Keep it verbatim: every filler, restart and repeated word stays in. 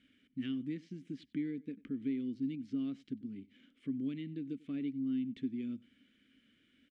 Now this is the spirit that prevails inexhaustibly from one end of the fighting line to the other.